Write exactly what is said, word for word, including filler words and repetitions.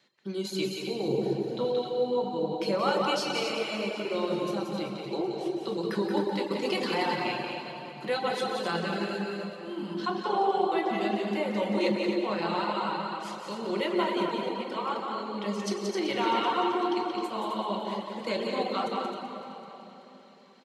빌릴 수 있고 또 뭐 개화기 시대의 그런 의상도 있고 또 뭐 교복도 있고 되게 다양해. 그래가지고 나는 음, 한복을 빌렸는데 너무 예쁜 거야. 너무 오랜만에 입기도 하고 그래서 친구들이랑 한복 입고서 데리고 가서